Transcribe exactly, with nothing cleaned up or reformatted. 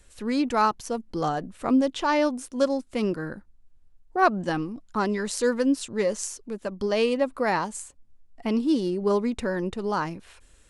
three drops of blood from the child's little finger. Rub them on your servant's wrists with a blade of grass, and he will return to life.